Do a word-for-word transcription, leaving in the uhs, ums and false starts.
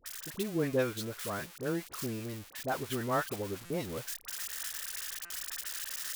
The two windows in the front, very clean, and that was remarkable to begin with.